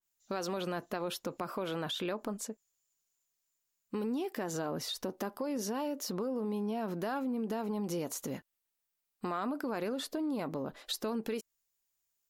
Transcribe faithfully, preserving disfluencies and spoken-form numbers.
Возможно, от того, что похоже на шлепанцы. Мне казалось, что такой заяц был у меня в давнем-давнем детстве. Мама говорила, что не было, что он при...